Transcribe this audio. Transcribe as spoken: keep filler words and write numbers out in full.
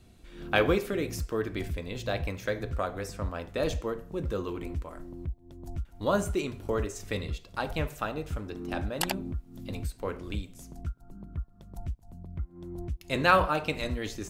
I wait for the export to be finished. I can track the progress from my dashboard with the loading bar. Once the import is finished, I can find it from the tab menu and export leads. And now I can enrich this